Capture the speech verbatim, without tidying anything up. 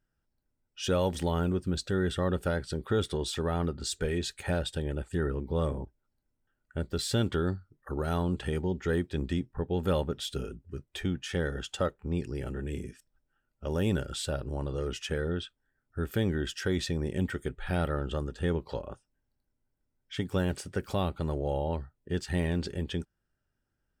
Shelves lined with mysterious artifacts and crystals surrounded the space, casting an ethereal glow. At the center, a round table draped in deep purple velvet stood, with two chairs tucked neatly underneath. Elena sat in one of those chairs, her fingers tracing the intricate patterns on the tablecloth. She glanced at the clock on the wall, its hands inching.